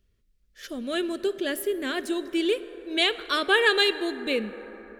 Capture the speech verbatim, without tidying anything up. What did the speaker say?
সময়মতো ক্লাসে না যোগ দিলে ম্যাম আবার আমায় বকবেন।